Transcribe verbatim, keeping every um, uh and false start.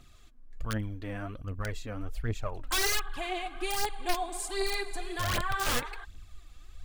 bring down the ratio and the threshold. I can't get no sleep tonight.